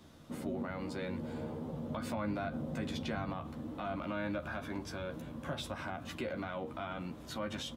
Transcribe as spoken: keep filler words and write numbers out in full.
four rounds in, I find that they just jam up um, and I end up having to press the hatch, get them out, um, so I just